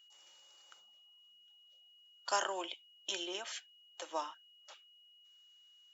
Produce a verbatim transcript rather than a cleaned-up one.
король и лев два